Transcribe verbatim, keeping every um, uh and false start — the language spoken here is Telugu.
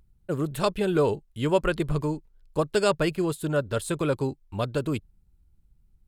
వృద్ధాప్యంలో యువ ప్రతిభకు, కొత్తగా పైకి వస్తున్న దర్శకులకు మద్దతు